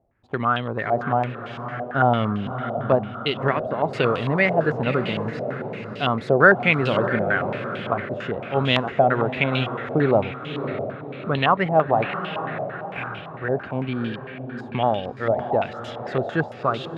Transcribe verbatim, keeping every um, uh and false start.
Monster Mime or the Ice Mime. Um, but it drops also, and they may have this in other games. Um, so rare candy's always been around, like the shit. Oh man, I found a rare candy, free level. But now they have like rare candy small or like dust. So it's just like